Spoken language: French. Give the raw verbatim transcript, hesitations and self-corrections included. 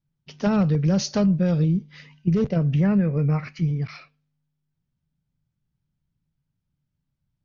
Victin de Glastonbury, il est un bienheureux martyr.